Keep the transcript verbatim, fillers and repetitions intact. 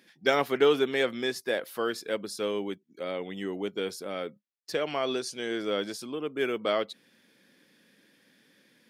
Don, for those that may have missed that first episode with uh, when you were with us, uh, tell my listeners uh, just a little bit about you.